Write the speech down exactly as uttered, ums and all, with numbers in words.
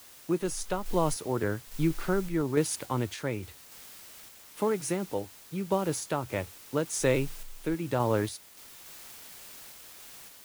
With a stop-loss order, you curb your risk on a trade. For example, you bought a stock at, let's say, thirty dollars.